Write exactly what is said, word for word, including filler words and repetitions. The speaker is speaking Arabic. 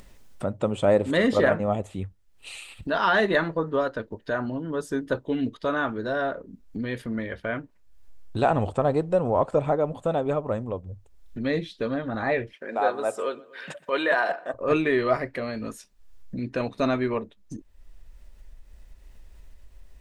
فانت مش عارف ماشي يا تختار انهي عم. واحد فيهم. لا عادي يا عم، خد وقتك وبتاع، المهم بس انت تكون مقتنع بده مية في المية، فاهم؟ لا انا مقتنع جدا، واكتر حاجه مقتنع بيها ابراهيم الابيض. ماشي تمام، انا عارف ده انت، عامه. بس قول. قول لي قول لي واحد كمان مثلا انت مقتنع بيه برضه.